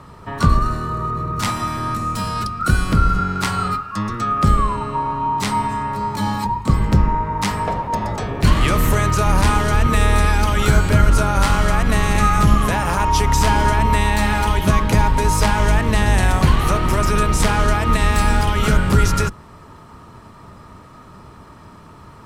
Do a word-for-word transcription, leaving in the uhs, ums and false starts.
Your friends are high right now, your parents are high right now, that hot chick's high right now, that cop is high right now, the president's high right now, your priest is